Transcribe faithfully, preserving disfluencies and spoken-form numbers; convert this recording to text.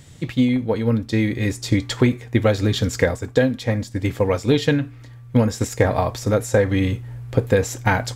C P U, what you want to do is to tweak the resolution scale. So don't change the default resolution. You want this to scale up. So let's say we put this at